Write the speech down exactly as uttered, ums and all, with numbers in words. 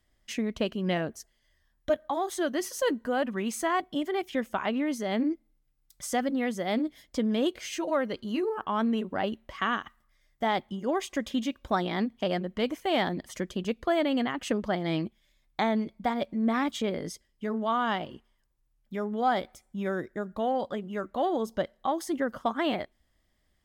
Make sure you're taking notes. But also, this is a good reset, even if you're five years in, seven years in, to make sure that you are on the right path, that your strategic plan, hey, I'm a big fan of strategic planning and action planning, and that it matches your why, your what, your your goal, like your goals, but also your client.